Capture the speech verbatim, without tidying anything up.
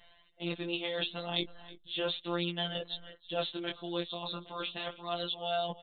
Anthony Harris tonight, just three minutes. Justin McCoy saw some first half run as well.